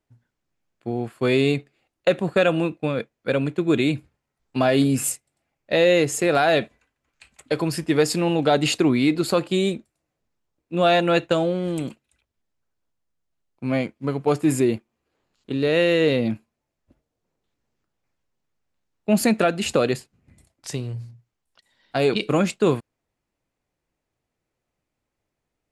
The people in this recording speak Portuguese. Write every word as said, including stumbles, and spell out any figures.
Pô, foi. É porque era muito, era muito guri. Mas. É, sei lá, é, é como se estivesse num lugar destruído, só que não é, não é tão. Como é, como é que eu posso dizer? Ele é concentrado de histórias. Sim. Aí, eu, E, pra onde tu